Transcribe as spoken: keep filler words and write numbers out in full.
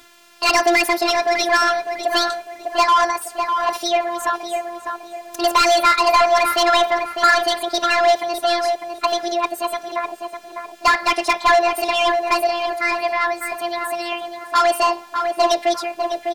And I know through my assumption I was really wrong to think that all of us had fear when we saw this. And as badly as I, as I want to stay away from politics and keeping our way from the stage, I think we do have to say something about it. Doctor Chuck Kelly, the seminary president at the time whenever I was attending the seminary, always said, always said, good preacher, good preacher.